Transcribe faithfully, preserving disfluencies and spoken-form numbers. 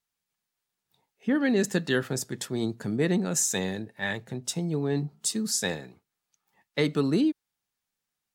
Herein is the difference between committing a sin and continuing to sin. A believer